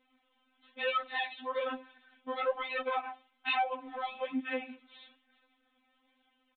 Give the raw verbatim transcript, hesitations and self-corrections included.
Next, we're gonna we're gonna read about our growing pains.